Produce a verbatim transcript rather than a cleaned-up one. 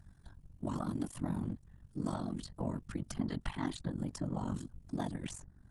while on the throne, loved or pretended passionately to love letters,